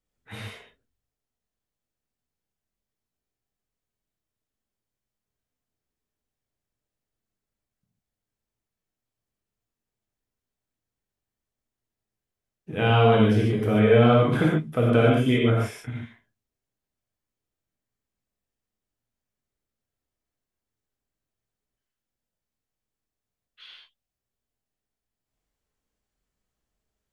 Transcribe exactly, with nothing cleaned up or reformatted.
Ah, bueno, sí que todavía faltaban climas.